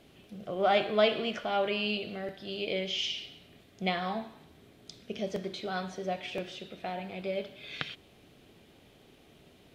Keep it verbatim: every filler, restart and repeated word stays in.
light, lightly cloudy, murky-ish now because of the two ounces extra of super fatting I did.